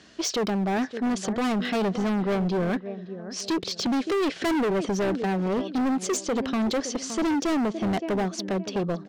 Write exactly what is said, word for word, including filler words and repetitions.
Mister Dunbar, from the sublime height of his own grandeur, stooped to be very friendly with his old valet, and insisted upon Joseph sitting down with him at the well-spread table.